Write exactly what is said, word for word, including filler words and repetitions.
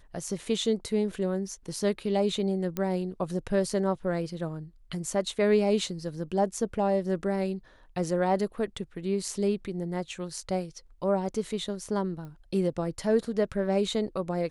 are sufficient to influence the circulation in the brain of the person operated on, and such variations of the blood supply of the brain as are adequate to produce sleep in the natural state, or artificial slumber, either by total deprivation or by